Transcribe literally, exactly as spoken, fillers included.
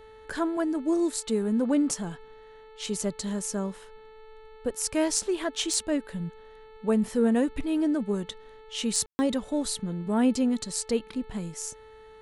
Come when the wolves do in the winter, she said to herself. But scarcely had she spoken, when through an opening in the wood she spied a horseman riding at a stately pace.